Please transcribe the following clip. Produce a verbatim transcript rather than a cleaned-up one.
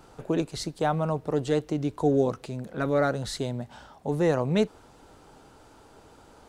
Quelli che si chiamano progetti di co-working, lavorare insieme, ovvero mettere